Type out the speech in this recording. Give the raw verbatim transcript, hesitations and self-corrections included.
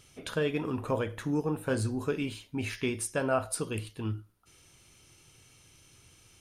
Bei Beiträgen und Korrekturen versuche ich, mich stets danach zu richten.